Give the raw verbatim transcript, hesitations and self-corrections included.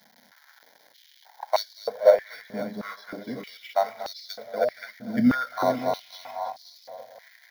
Süddeutschland immer